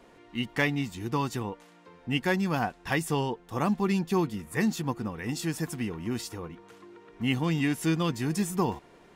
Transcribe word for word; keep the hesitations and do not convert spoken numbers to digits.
いっかいに柔道場、にかいには体操、トランポリン競技全種目の練習設備を有しており、日本有数の充実度を